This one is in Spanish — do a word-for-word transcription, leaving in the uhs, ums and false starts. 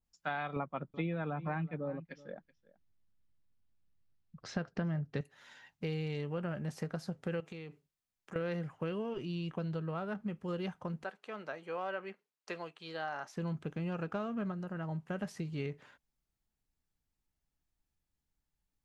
estar la partida, el arranque, todo lo que sea. Exactamente. Eh, bueno, en ese caso espero que pruebes el juego y cuando lo hagas me podrías contar qué onda. Yo ahora mismo tengo que ir a hacer un pequeño recado, me mandaron a comprar, así que